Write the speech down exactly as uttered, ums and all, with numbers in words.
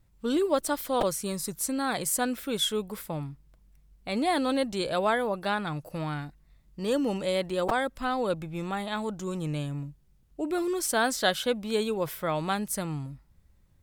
Blue Waterfalls yɛ nsutene a esiane firi soro gu fam. Ɛnyɛ ɛno ne de ɛware wɔ Ghana nko a, na mmom ɛyɛ de ɛware paa wɔ abibiman ahodoɔ nyinaa mu. Wobɛhunu saa nsrahwɛbea yi wɔ Frau mantam mu.